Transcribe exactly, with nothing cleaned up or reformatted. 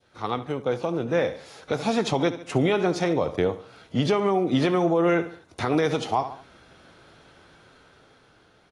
강한 표현까지 썼는데 그러니까 사실 저게 종이 한 장 차이인 것 같아요. 이재명, 이재명 후보를 당내에서 정확